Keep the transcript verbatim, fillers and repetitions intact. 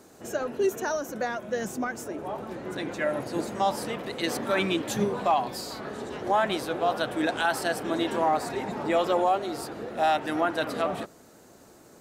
So please tell us about the Smart Sleep. Thank you. So Smart Sleep is going in two parts. One is the part that will assess, monitor our sleep. The other one is uh, the one that helps